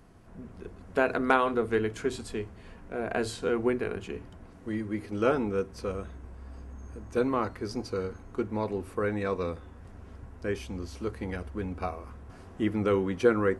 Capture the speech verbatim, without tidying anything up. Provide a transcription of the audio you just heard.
that amount of electricity uh, as uh, wind energy. We, we can learn that uh, Denmark isn't a good model for any other nation that's looking at wind power. Even though we generate